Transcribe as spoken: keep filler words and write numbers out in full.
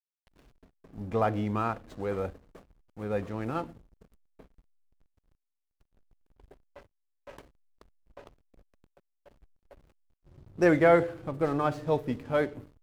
gluggy marks where the where they join up. There we go. I've got a nice healthy coat